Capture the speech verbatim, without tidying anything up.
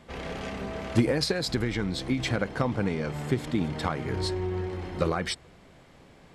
The S S divisions each had a company of fifteen Tigers. The Leibsteiger